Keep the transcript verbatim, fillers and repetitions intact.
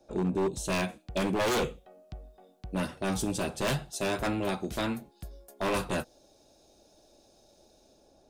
untuk self employer. Nah, langsung saja saya akan melakukan olah data.